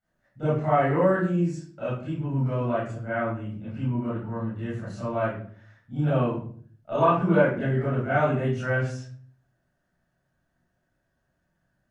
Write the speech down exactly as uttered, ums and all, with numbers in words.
the priorities of people who go like to Valley and people who go to Gorman are different. So like, you know, a lot of people that, that go to Valley, they dress